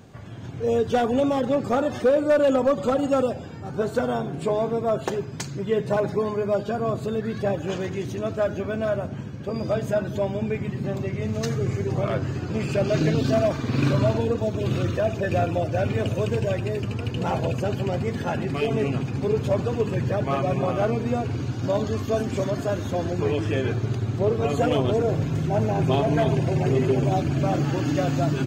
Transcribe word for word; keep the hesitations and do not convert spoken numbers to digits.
جوونه مردم کار خیر داره، لابد کاری داره. پسرم شما ببخشید میگه تلخ عمر بشر حاصل بی تجربگیش، اینا تجربه ندارن. تو میخوای سر سامون بگیری زندگی نوعی رو شروع کنی، انشالله که نترم. شما برو با بزرگتر پدر مادر بیا خودت اگه مغازت اومدید خرید کنید، برو چارتا بزرگتر پدر مادر رو بیار، ما هم دوست داریم شما سر سامون بگیرید. برو بسرم برو، من نظرم نمیخونم بر خود کردم.